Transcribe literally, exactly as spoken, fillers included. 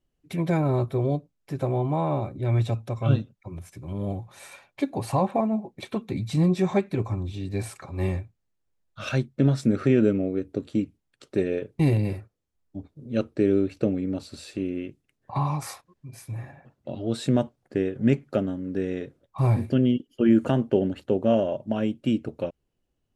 行ってみたいなと思ってたままやめちゃった感じはい。なんですけども、結構サーファーの人って一年中入ってる感じですかね。入ってますね。冬でもウェット着着てええ。やってる人もいますし、ああ、そうですね。青島ってメッカなんで、はい。本当にそういう関東の人が、まあ、アイティー とか